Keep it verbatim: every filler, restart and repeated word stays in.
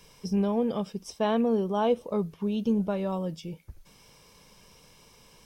Little is known of its family life or breeding biology.